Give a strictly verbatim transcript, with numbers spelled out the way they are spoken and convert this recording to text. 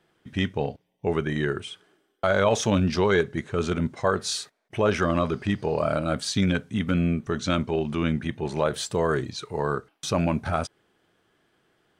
people over the years. I also enjoy it because it imparts pleasure on other people. And I've seen it even, for example, doing people's life stories or someone passed.